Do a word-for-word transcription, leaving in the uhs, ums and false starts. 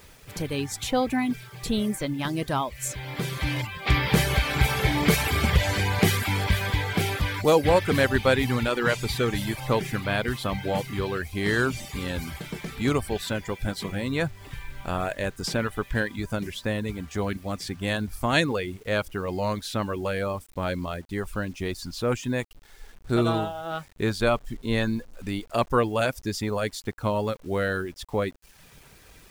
today's children, teens, and young adults. Well, welcome everybody to another episode of Youth Culture Matters. I'm Walt Mueller here in beautiful central Pennsylvania uh, at the Center for Parent-Youth Understanding, and joined once again, finally, after a long summer layoff, by my dear friend Jason Soshnick, who Hello. is up in the upper left, as he likes to call it, where it's quite